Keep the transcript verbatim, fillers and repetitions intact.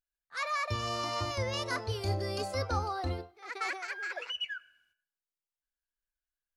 あられ上がきうぐいすボール